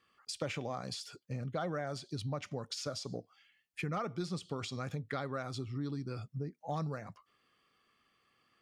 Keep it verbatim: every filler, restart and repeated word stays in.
specialized, and Guy Raz is much more accessible. If you're not a business person, I think Guy Raz is really the, the on-ramp.